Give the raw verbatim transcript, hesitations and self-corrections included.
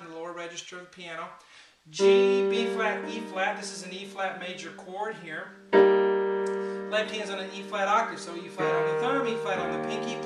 the lower register of the piano. G, B flat, E flat. This is an E flat major chord here. Left hand's on an E flat octave, so E flat on the thumb, E flat on the pinky.